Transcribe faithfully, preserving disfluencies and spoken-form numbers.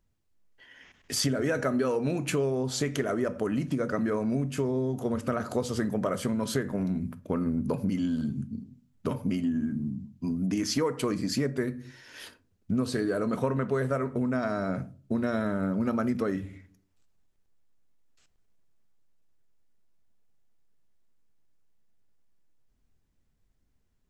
Si la vida ha cambiado mucho, sé que la vida política ha cambiado mucho, cómo están las cosas en comparación, no sé, con, con dos mil, dos mil dieciocho, diecisiete. No sé, a lo mejor me puedes dar una, una, una manito ahí.